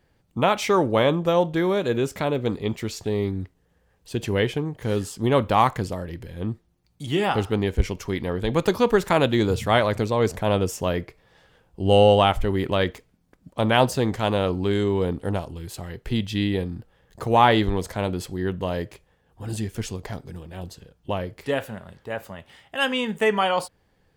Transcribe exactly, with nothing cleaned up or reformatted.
Not sure when they'll do it. It is kind of an interesting situation because we know Doc has already been. Yeah. There's been the official tweet and everything. But the Clippers kind of do this, right? Like, there's always kind of this, like, lull after we, like, announcing kind of Lou and, or not Lou, sorry, P G and Kawhi even was kind of this weird, like, when is the official account going to announce it? Like, definitely, definitely. And I mean, they might also